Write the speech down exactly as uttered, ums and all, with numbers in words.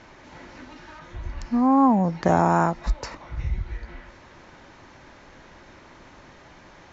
ноу дабт